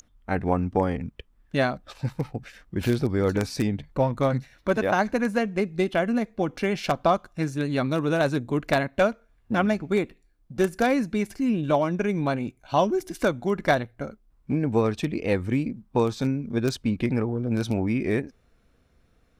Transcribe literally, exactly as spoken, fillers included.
at one point. Yeah. Which is the weirdest scene. Concur. But the yeah. fact that is that they, they try to like portray Shatak, his younger brother, as a good character. And mm. I'm like, wait, this guy is basically laundering money. How is this a good character? Virtually every person with a speaking role in this movie is